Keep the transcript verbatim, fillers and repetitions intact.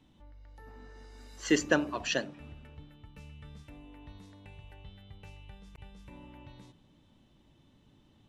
System option.